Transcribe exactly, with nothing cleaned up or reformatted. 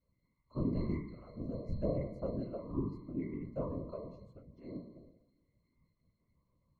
contenente una data di scadenza della non disponibilità del codice sorgente.